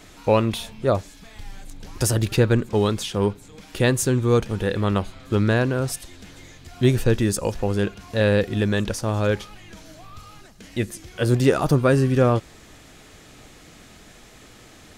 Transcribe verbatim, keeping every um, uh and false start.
Und ja, dass er die Kevin Owens Show canceln wird und er immer noch The Man ist. Mir gefällt dieses Aufbauelement, dass er halt jetzt, also die Art und Weise wieder